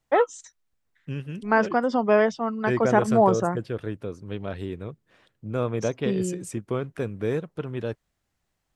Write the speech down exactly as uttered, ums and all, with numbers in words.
¿Ves? Ujú. Más Ay, cuando son bebés son una sí, cosa cuando son todos hermosa. cachorritos, me imagino. No, mira que sí, Sí. sí puedo entender, pero mira.